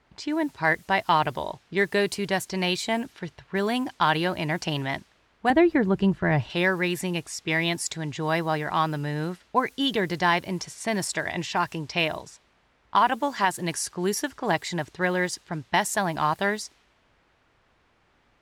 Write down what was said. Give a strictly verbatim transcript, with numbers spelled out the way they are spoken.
to in part by Audible, your go-to destination for thrilling audio entertainment. Whether you're looking for a hair-raising experience to enjoy while you're on the move or eager to dive into sinister and shocking tales, Audible has an exclusive collection of thrillers from best-selling authors